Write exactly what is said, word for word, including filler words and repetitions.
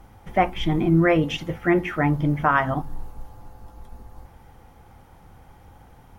This defection enraged the French rank and file.